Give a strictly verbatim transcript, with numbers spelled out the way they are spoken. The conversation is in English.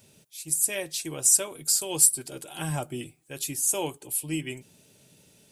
She said she was so exhausted at Ahaby that she thought of leaving.